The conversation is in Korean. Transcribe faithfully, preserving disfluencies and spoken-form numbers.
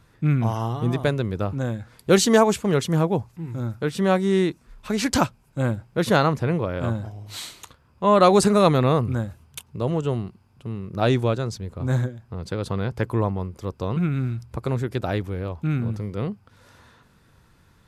음. 아. 인디 밴드입니다. 네. 열심히 하고 싶으면 열심히 하고 음. 열심히 하기 하기 싫다. 네. 열심히 안 하면 되는 거예요. 네. 어, 라고 생각하면은 네. 너무 좀 좀 나이브하지 않습니까? 네. 어, 제가 전에 댓글로 한번 들었던 음. 박근홍 씨 이렇게 나이브해요. 음. 어, 등등.